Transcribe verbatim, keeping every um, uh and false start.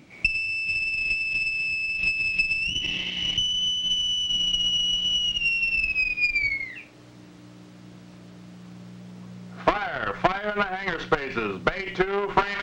Fire! Fire in the hangar spaces. Bay two, frame